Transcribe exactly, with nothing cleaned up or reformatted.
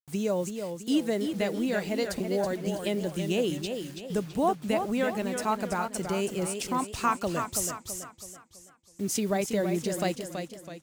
Even, even that we are headed toward the end of the age. The book that we are going to talk about today is Trumpocalypse. You see right there, you're just like,